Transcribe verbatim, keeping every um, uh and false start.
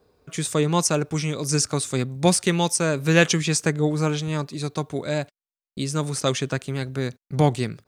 stracił swoje moce, ale później odzyskał swoje boskie moce, wyleczył się z tego uzależnienia od izotopu E i znowu stał się takim jakby bogiem.